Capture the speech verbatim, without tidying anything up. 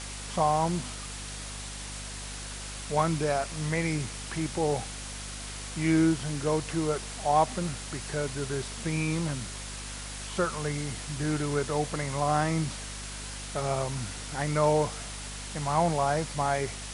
Psalms, one that many people use and go to it often because of this theme, and certainly due to its opening lines. Um, I know in my own life, my